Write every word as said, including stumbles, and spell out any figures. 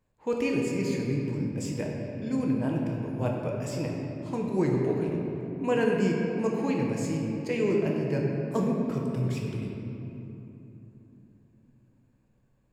Hotel ꯑꯁꯤꯒꯤ swimming pool ꯑꯁꯤꯗ ꯂꯨꯅ-ꯅꯥꯟꯅ ꯊꯝꯕ ꯋꯥꯠꯄ ꯑꯁꯤꯅ ꯍꯪꯒꯣꯏꯕ ꯄꯣꯛꯍꯜꯂꯤ, ꯃꯔꯝꯗꯤ ꯃꯈꯣꯏꯅ ꯃꯁꯤ ꯆꯌꯣꯜ ꯑꯅꯤꯗ ꯑꯃꯨꯛ ꯈꯛꯇꯪ ꯁꯦꯡꯗꯣꯛꯏ꯫